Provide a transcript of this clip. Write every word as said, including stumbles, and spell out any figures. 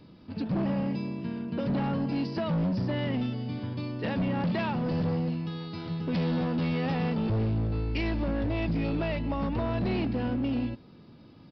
To play, but that would be so insane. Tell me I doubt it, but you know me anyway. Even if you make more money than me.